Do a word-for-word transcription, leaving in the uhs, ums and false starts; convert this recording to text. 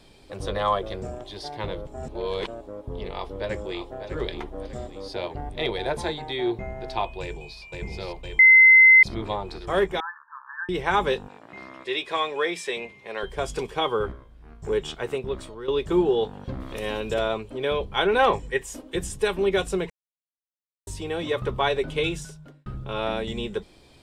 And so now I can just kind of, you know, alphabetically through it. So anyway, that's how you do the top labels. So let's move on to the... All right, guys, there you have it. Diddy Kong Racing and our custom cover, which I think looks really cool. And, um, you know, I don't know. It's, it's definitely got some... You know, you have to buy the case. Uh, you need the